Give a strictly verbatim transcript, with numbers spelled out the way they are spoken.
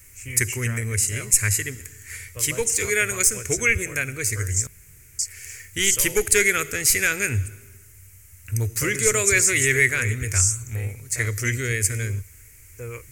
듣고 있는 것이 사실입니다. 기복적이라는 것은 복을 빈다는 것이거든요. 이 기복적인 어떤 신앙은 뭐 불교라고 해서 예외가 아닙니다. 뭐 제가 불교에서는